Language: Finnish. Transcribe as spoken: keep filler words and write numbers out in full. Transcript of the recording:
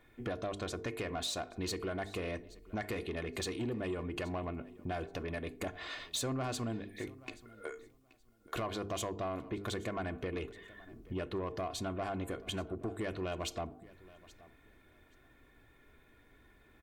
taustasta tekemässä, niin se kyllä näkee, näkeekin, eli se ilme ei ole mikään maailman näyttävin, eli se on vähän semmoinen graafiselta tasoltaan pikkasen kämänen peli, ja tuota, siinä vähän niin kuin, siinä pukia tulee vastaan